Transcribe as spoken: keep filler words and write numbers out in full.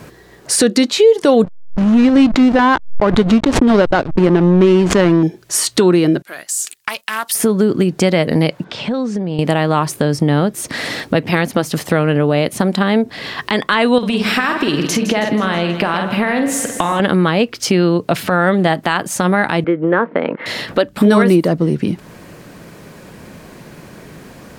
So did you, though, really do that? Or did you just know that that would be an amazing story in the press? I absolutely did it. And it kills me that I lost those notes. My parents must have thrown it away at some time. And I will be happy to get my godparents on a mic to affirm that that summer I did nothing. But poor no need, I believe you.